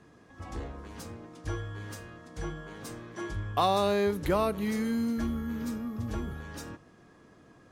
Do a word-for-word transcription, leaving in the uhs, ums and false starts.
I've got you